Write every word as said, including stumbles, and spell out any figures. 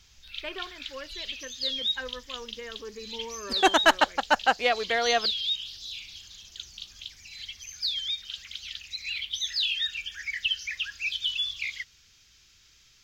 They don't enforce it because then the overflowing jails would be more overflowing. Yeah, we barely have a...